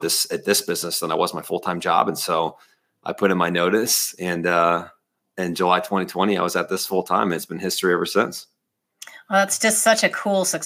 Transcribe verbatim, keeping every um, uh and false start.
this at this business than I was my full-time job. And so I put in my notice, and uh, in July twenty twenty, I was at this full-time. It's been history ever since. Well, it's just such a cool success